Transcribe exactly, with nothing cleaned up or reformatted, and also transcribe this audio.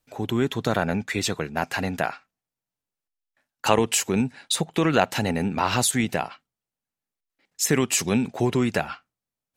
고도에 도달하는 궤적을 나타낸다. 가로축은 속도를 나타내는 마하수이다. 세로축은 고도이다.